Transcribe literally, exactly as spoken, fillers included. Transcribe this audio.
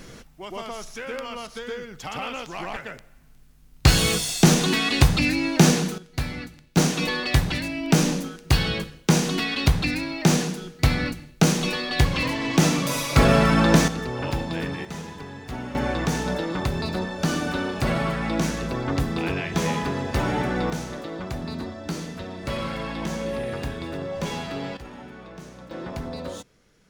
with a stainless steel Tannis rocket.